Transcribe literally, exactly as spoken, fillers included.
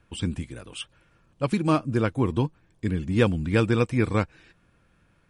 centígrados. La firma del acuerdo en el Día Mundial de la Tierra